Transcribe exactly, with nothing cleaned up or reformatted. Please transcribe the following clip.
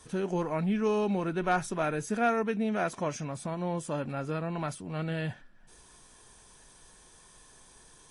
آیات قرآنی رو مورد بحث و بررسی قرار بدیم و از کارشناسان و صاحب نظران و مسئولان